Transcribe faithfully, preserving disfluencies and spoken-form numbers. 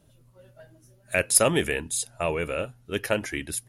At some events, however, the country displays